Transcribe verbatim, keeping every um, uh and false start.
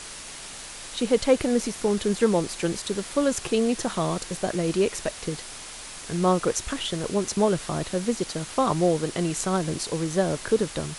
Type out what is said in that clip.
She had taken Missus Thornton's remonstrance to the full as keenly to heart as that lady expected, and Margaret's passion at once mollified her visitor far more than any silence or reserve could have done.